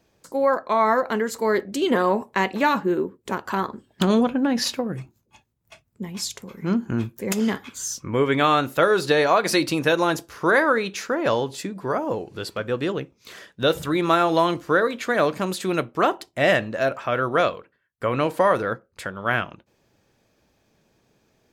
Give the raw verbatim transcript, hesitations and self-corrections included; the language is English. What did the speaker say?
underscore R underscore Dino at yahoo dot com. Oh, what a nice story. Nice story. Mm-hmm. Very nice. Moving on, Thursday, August eighteenth headlines, Prairie Trail to Grow. This by Bill Bewley. The three-mile-long Prairie Trail comes to an abrupt end at Hutter Road. Go no farther, turn around.